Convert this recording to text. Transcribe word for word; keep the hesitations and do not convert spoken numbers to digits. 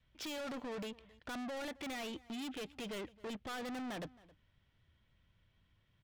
യോടുകൂടി കമ്പോളത്തിനായി ഈ വ്യക്തികൾ ഉൽപാദനം നടത്തും.